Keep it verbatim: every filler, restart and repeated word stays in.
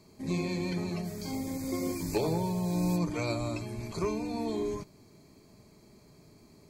Borang